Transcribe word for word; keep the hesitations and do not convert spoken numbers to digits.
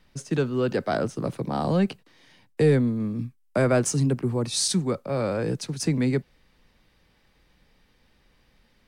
tit at vide, at jeg bare altid var for meget, ikke? Øhm, og jeg var altid hende, der blev hurtigt sur, og jeg tog ting mega